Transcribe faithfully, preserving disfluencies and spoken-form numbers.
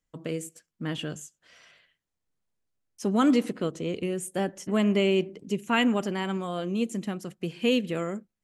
based measures. So one difficulty is that when they define what an animal needs in terms of behavior,